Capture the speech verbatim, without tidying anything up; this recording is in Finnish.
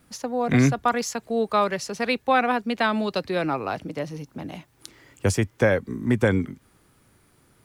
vuodessa, mm. parissa kuukaudessa. Se riippuu aina vähän, että mitään muuta työn alla, että miten se sitten menee. Ja sitten miten